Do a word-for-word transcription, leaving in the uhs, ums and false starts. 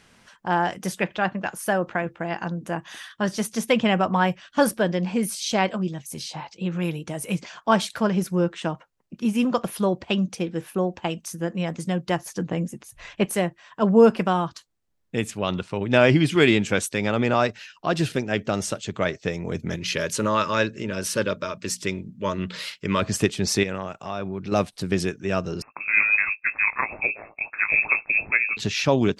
uh, descriptor. I think that's so appropriate. And uh, I was just, just thinking about my husband and his shed. Oh, he loves his shed. He really does. It's, oh, I should call it his workshop. He's even got the floor painted with floor paint so that, you know, there's no dust and things. It's it's a, a work of art. It's wonderful. No, he was really interesting. And I mean, I, I just think they've done such a great thing with men's sheds. And I, I you know, I said about visiting one in my constituency, and I, I would love to visit the others. It's a shoulder